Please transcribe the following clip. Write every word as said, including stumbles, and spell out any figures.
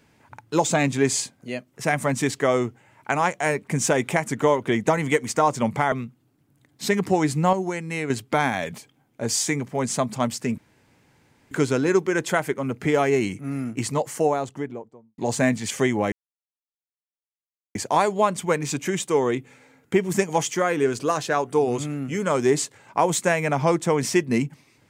Los Angeles, yep. San Francisco, and I uh, can say categorically, don't even get me started on Paris. Singapore is nowhere near as bad as Singaporeans sometimes think. Because a little bit of traffic on the P I E mm. is not four hours gridlocked on Los Angeles freeway. I once went, it's a true story, people think of Australia as lush outdoors. Mm. You know this. I was staying in a hotel in Sydney